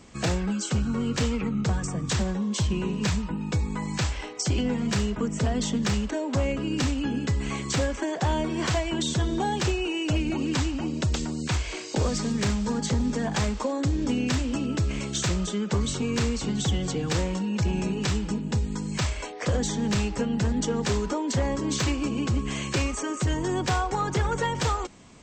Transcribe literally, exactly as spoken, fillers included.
而你却为别人打算撑起。既然已不再是你的唯一，这份爱还有什么意义？我承认我真的爱过你，甚至不惜与全世界为敌。可是你根本就不懂珍惜，一次次把我丢在风